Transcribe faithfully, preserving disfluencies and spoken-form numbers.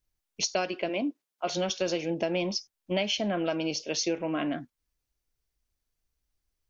Històricament, els nostres ajuntaments neixen amb l'administració romana.